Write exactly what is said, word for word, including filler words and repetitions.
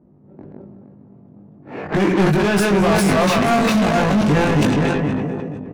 그들의 생각이